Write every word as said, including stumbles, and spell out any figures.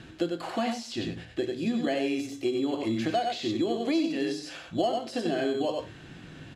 the question that you raised in your introduction. Your readers want to know what